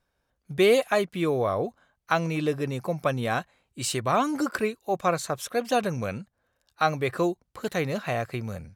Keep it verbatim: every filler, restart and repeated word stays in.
बे आइ.पि.अ'.आव आंनि लोगोनि कम्पानीया इसेबां गोख्रै अभार साब्सक्राइब जादोंमोन, आं बेखौ फोथायनो हायाखैमोन!